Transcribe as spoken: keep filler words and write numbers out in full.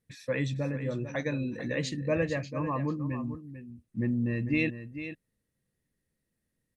في عيش بلدي ولا حاجه، العيش البلدي عشان هو معمول من من ديل